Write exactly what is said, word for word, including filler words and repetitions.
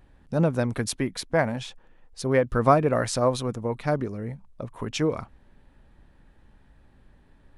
None of them could speak Spanish, so we had provided ourselves with a vocabulary of Quichua.